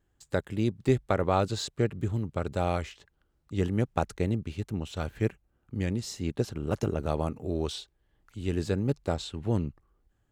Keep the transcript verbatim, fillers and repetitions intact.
تکلیف دہ پروازس پیٹھ بہُن برداشت ییٚلہ مےٚ پتہٕ کنۍ بہتھ مسٲفر میٲنس سیٹس لتہٕ لگاوان اوس ییٚلہ زن مےٚ تس ووٚن۔